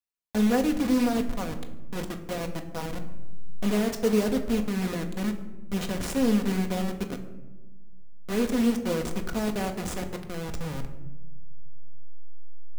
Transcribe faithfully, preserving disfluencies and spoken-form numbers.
I'm ready to do my part, was declared by Father, and as for the other people you mentioned, we shall soon be involved together. Raising his voice, he called out his secretary's name.